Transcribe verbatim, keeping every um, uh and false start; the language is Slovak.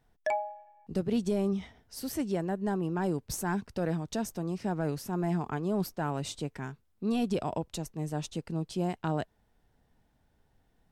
Dobrý deň. Susedia nad nami majú psa, ktorého často nechávajú samého a neustále šteká. Nejde o občasné zašteknutie, ale